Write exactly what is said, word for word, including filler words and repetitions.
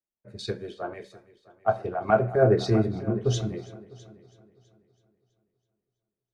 que se desvanece hacia la marca de seis minutos y medio.